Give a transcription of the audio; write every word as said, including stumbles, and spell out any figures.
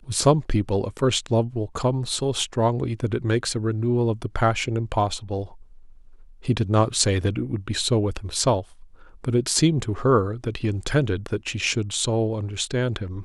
With some people, a first love will come so strongly that it makes a renewal of the passion impossible. He did not say that it would be so with himself, but it seemed to her that he intended that she should so understand him.